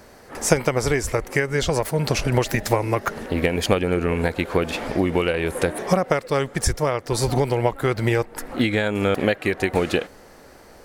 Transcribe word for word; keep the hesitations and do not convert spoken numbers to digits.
Szerintem ez részletkérdés, az a fontos, hogy most itt vannak. Igen, és nagyon örülünk nekik, hogy újból eljöttek. A repertoárjuk picit változott, gondolom a köd miatt. Igen, megkérték, hogy